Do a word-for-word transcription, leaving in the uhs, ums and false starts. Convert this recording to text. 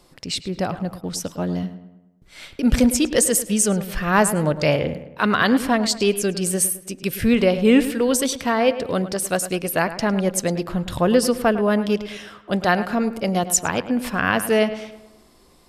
die spielt da auch eine große Rolle. Im Prinzip ist es wie so ein Phasenmodell. Am Anfang steht so dieses die Gefühl der Hilflosigkeit und das, was wir gesagt haben, jetzt, wenn die Kontrolle so verloren geht. Und dann kommt in der zweiten Phase